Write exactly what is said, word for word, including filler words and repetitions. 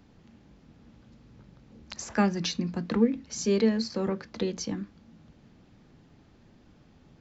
сказочный патруль серия сорок третья